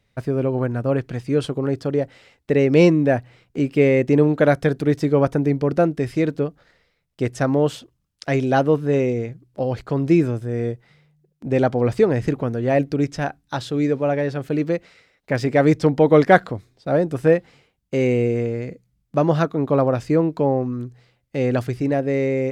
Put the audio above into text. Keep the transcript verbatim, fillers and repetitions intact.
Palacio de los Gobernadores, precioso, con una historia tremenda y que tiene un carácter turístico bastante importante. Es cierto que estamos aislados de o escondidos de, de la población. Es decir, cuando ya el turista ha subido por la calle San Felipe, casi que ha visto un poco el casco, ¿sabes? Entonces, eh, vamos a, en colaboración con eh, la oficina de,